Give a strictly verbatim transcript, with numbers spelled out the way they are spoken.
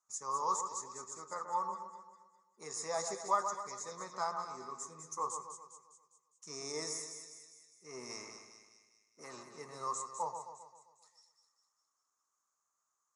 C O dos, que es el dióxido de carbono, el C H cuatro, que es el metano, y el óxido nitroso, que es eh, el N dos O.